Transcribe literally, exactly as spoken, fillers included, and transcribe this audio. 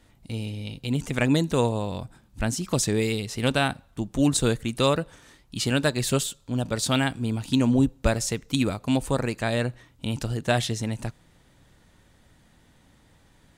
Eh, en este fragmento, Francisco, se ve, se nota tu pulso de escritor y se nota que sos una persona, me imagino, muy perceptiva. ¿Cómo fue recaer en estos detalles, en estas